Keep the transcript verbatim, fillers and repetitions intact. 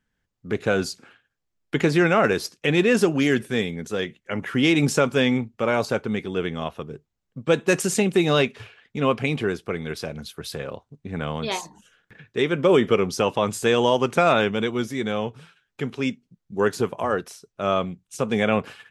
because because you're an artist, and it is a weird thing. It's like I'm creating something, but I also have to make a living off of it. But that's the same thing, like, you know, a painter is putting their sadness for sale. You know, it's, yeah. David Bowie put himself on sale all the time, and it was, you know, complete works of art. Um, something I don't.